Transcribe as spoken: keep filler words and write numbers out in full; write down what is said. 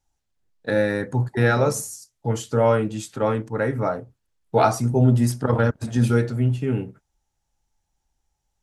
É porque elas constroem, destroem, por aí vai. Assim como diz Provérbios dezoito, vinte e um.